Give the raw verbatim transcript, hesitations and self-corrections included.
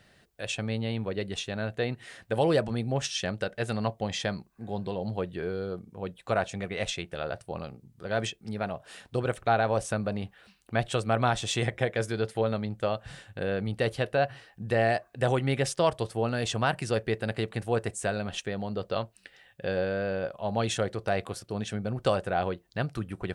eseményein, vagy egyes jelenetein, de valójában még most sem, tehát ezen a napon sem gondolom, hogy, hogy Karácsony Gergely esélytelen lett volna. Legalábbis nyilván a Dobrev Klárával szembeni meccs az már más esélyekkel kezdődött volna, mint, a, mint egy hete, de, de hogy még ez tartott volna, és a Márki-Zay Péternek egyébként volt egy szellemes félmondata a mai sajtótájékoztatón is, amiben utalt rá, hogy nem tudjuk, hogy a